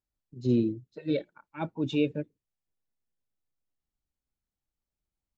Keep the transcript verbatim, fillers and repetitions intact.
जी, चलिए आप पूछिए फिर।